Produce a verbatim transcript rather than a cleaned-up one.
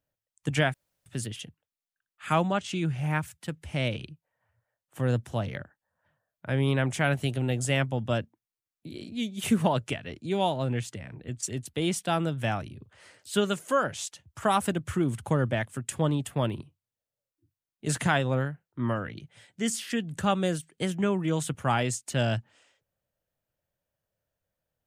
the draft position. How much you have to pay for the player. I mean, I'm trying to think of an example, but you, you all get it. You all understand. It's it's based on the value. So the first profit-approved quarterback for twenty twenty is Kyler Murray. This should come as, as no real surprise to